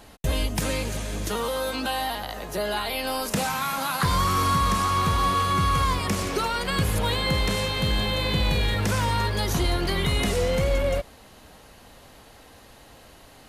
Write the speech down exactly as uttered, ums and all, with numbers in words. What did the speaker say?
Sweet dreams, turn back till I lose God.